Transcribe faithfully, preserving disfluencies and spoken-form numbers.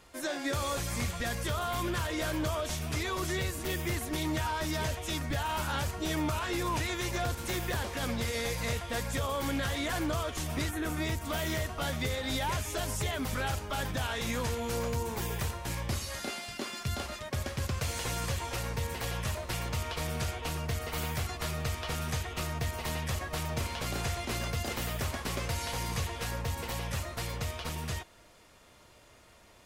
Зовет тебя темная ночь, и у жизни без меня я тебя отнимаю. Приведет тебя ко мне эта темная ночь. Без любви твоей, поверь, я совсем пропадаю.